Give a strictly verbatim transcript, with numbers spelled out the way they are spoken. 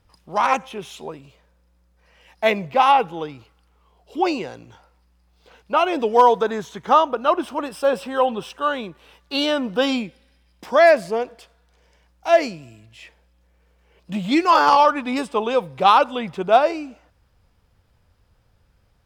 righteously and godly when? Not in the world that is to come, but notice what it says here on the screen. In the present age. Do you know how hard it is to live godly today?